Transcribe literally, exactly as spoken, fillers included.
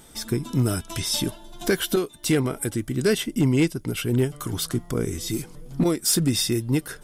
надписью. Так что тема этой передачи имеет отношение к русской поэзии. Мой собеседник